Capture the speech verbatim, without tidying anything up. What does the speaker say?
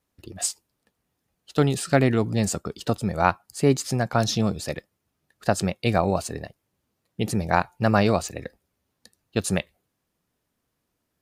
ています。人に好かれるろく原則、一つ目は誠実な関心を寄せる。二つ目、笑顔を忘れない。三つ目が名前を忘れる。四つ目、